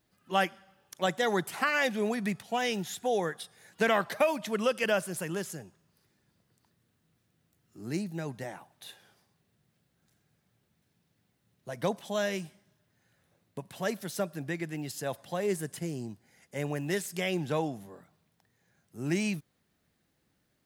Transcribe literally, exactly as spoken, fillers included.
Like, like there were times when we'd be playing sports that our coach would look at us and say, listen, leave no doubt. Like, go play, but play for something bigger than yourself. Play as a team, and when this game's over, leave